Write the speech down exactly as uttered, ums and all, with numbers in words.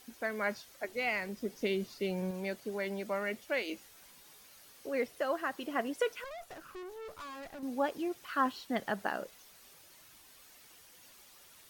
so much again to teaching Milky Way Newborn Retreat. We're so happy to have you. So tell us who you are and what you're passionate about.